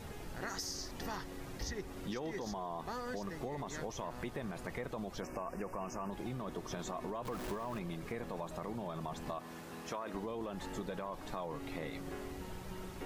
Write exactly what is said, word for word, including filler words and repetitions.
Raz, dva, tři, Joutomaa on kolmas osa pitemmästä kertomuksesta, joka on saanut innoituksensa Robert Browningin kertovasta runoelmasta Childe Roland to the Dark Tower Came.